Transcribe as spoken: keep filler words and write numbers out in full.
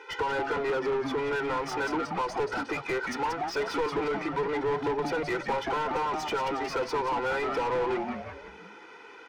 Սպանական իրազեկություններն անցնելուց մասնագետի կեղծման, սեքսուալ բնույթի բռնի գործողության և պաշտպանատանց չհանդիսացող հանրային տարողի